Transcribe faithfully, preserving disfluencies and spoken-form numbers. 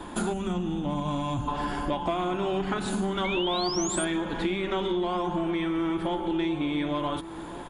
حسبنا الله وقالوا حسبنا الله سيؤتينا الله من فضله ورسوله